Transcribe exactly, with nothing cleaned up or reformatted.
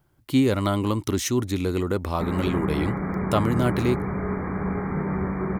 ഇടുക്കി, എറണാകുളം, തൃശൂർ ജില്ലകളുടെ ഭാഗങ്ങളിലൂടെയും തമിഴ്നാട്ടിലെ